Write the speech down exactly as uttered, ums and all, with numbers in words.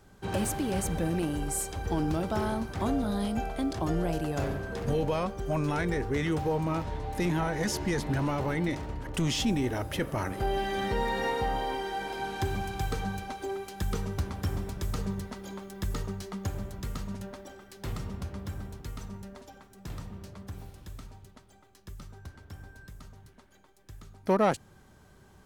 S B S Burmese on mobile, online and on radio. Mobile, online and radio ပေါ်မှာသင်ဟာ S B S မြန်မာပိုင်းနဲ့အတူရှိနေတာဖြစ်ပါတယ်။ Torah